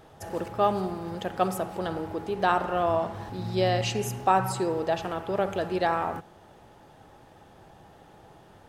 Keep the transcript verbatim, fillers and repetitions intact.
Scurcăm, încercăm să punem în cutii, dar e și spațiu de așa natură, clădirea